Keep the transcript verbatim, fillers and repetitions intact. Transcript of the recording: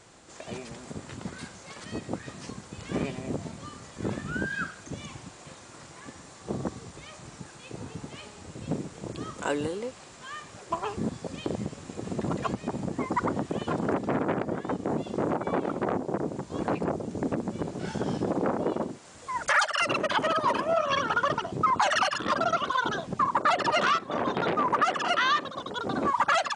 Ayun. Ayun, ayun. Alali.